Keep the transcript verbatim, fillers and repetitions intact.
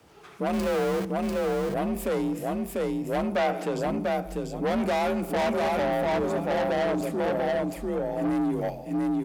One Lord, one Lord, one faith, one faith, one baptism, one baptism, one God and Father of all, who is above all and through all, and through all, and in you all, and in you.